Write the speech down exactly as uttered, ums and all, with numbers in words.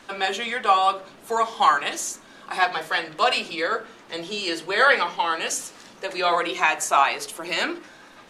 Measure your dog for a harness. I have my friend Buddy here, and he is wearing a harness that we already had sized for him.